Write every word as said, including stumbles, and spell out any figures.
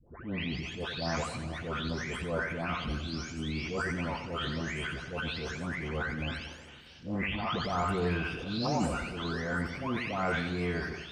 When we talk about his enormous career in twenty-five years